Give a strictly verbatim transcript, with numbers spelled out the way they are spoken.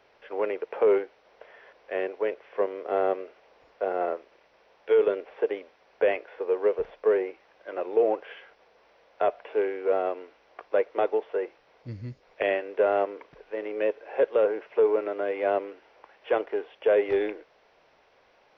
to Winnie the Pooh, and went from um, uh, Berlin city banks of the River Spree in a launch up to um, Lake Mugglesea. Mm-hmm. And um, then he met Hitler, who flew in in a um, Junkers J U